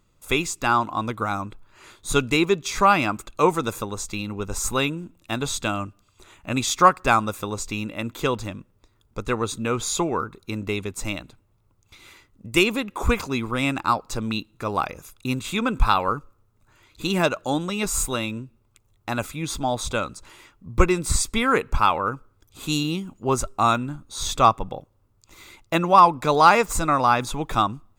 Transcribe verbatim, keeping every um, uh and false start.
face down on the ground. So David triumphed over the Philistine with a sling and a stone, and he struck down the Philistine and killed him, but there was no sword in David's hand. David quickly ran out to meet Goliath. In human power, he had only a sling and a few small stones, but in spirit power, he was unstoppable. And while Goliaths in our lives will come,